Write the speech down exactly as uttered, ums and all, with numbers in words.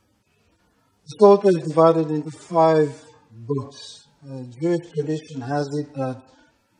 The Psalter is divided into five books. Uh, Jewish tradition has it that